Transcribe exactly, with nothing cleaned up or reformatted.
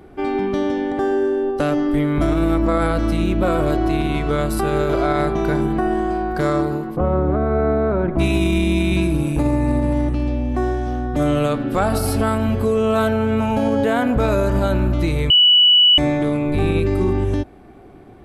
Tapi mengapa tiba-tiba seakan kau pergi, melepas rangkulanmu dan berhenti